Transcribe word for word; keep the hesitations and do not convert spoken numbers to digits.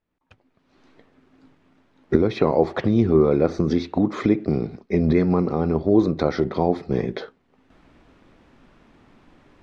Löcher auf Kniehöhe lassen sich gut flicken, indem man eine Hosentasche draufnäht.